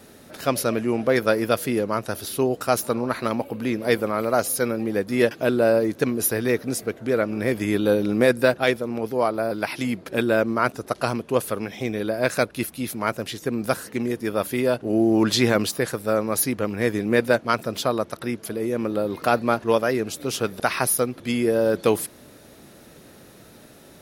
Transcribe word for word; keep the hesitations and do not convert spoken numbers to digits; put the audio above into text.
خمسة مليون بيضة إضافية معناتها في السوق، خاصة ونحن مقبلين أيضا على رأس السنة الميلادية ألا يتم استهلاك نسبة كبيرة من هذه المادة. أيضا موضوع الحليب معناتها تلقاها متوفر من حين إلى آخر، كيف كيف معناتها مش يتم ضخ كميات إضافية والجهة مش تاخذ نصيبها من هذه المادة. معناتها إن شاء الله تقريب في الأيام القادمة الوضعية مش تشهد تحسن بتوفير